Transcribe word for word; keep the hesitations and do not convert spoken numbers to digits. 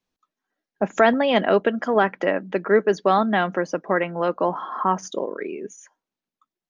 A friendly and open collective, the group is well known for supporting local hostelries.